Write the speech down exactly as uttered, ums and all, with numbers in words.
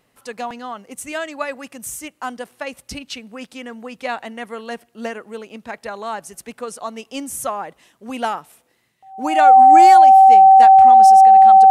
going on. It's the only way we can sit under faith teaching week in and week out and never let, let it really impact our lives. It's because on the inside we laugh. We don't really think that promise is going to come to